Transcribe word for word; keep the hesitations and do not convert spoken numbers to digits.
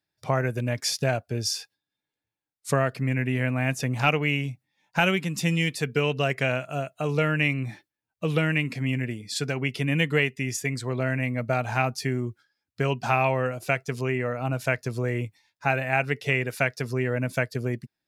part of the next step is for our community here in Lansing. How do we how do we continue to build like a, a, a learning a learning community so that we can integrate these things we're learning about how to build power effectively or ineffectively, how to advocate effectively or ineffectively?